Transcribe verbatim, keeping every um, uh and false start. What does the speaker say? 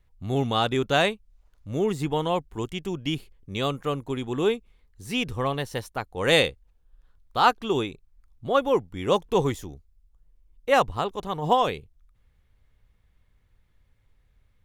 মোৰ মা-দেউতাই মোৰ জীৱনৰ প্ৰতিটো দিশ নিয়ন্ত্ৰণ কৰিবলৈ যি ধৰণে চেষ্টা কৰে তাক লৈ মই বৰ বিৰক্ত হৈছোঁ। এয়া ভাল কথা নহয়।